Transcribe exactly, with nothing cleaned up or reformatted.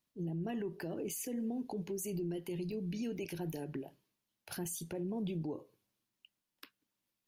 La maloca est seulement composée de matériaux biodégradables, principalement du bois.